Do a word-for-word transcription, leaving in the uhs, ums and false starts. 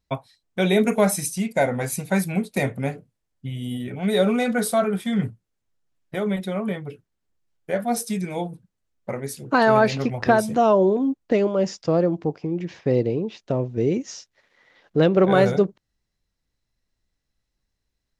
Eu lembro que eu assisti, cara, mas assim, faz muito tempo, né? E eu não, le- eu não lembro a história do filme. Realmente eu não lembro. Até vou assistir de novo, para ver se eu, Ah, se eu eu acho relembro que alguma coisa assim. cada um tem uma história um pouquinho diferente, talvez. Lembro mais Aham. do